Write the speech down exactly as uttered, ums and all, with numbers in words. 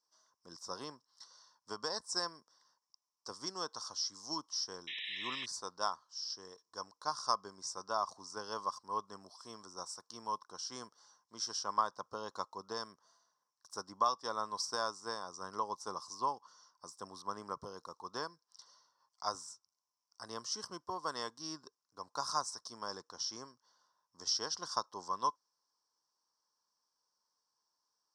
המלצרים, ובעצם תבינו את החשיבות של ניהול מסעדה, שגם ככה במסעדה אחוזי רווח מאוד נמוכים וזה עסקים מאוד קשים. מי ששמע את הפרק הקודם, קצת דיברתי על הנושא הזה, אז אני לא רוצה לחזור, אז אתם מוזמנים לפרק הקודם. אז אני אמשיך מפה ואני אגיד, גם ככה העסקים האלה קשים, ושיש לך תובנות